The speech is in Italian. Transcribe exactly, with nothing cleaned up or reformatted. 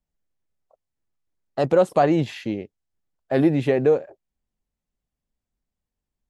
Eh, però sparisci. E lui dice, "Do-